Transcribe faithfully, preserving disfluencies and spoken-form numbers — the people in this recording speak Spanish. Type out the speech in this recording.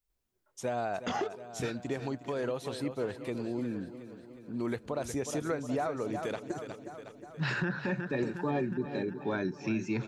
O sea, Sentry es muy poderoso, sí, pero es que Null, Null es, por así decirlo, el diablo, literal. Tal cual, tal cual, sí, sí es